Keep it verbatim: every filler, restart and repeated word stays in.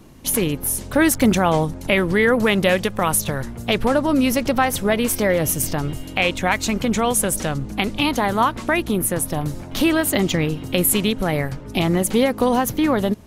seats, cruise control, a rear window defroster, a portable music device ready stereo system, a traction control system, an anti-lock braking system, keyless entry, a C D player, and this vehicle has fewer than